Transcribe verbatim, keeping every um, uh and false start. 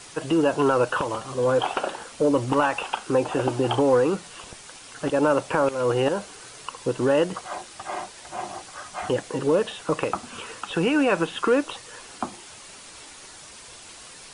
Let's do that in another color, otherwise all the black makes it a bit boring. I got another parallel here with red. Yeah, it works. Okay, so here we have a script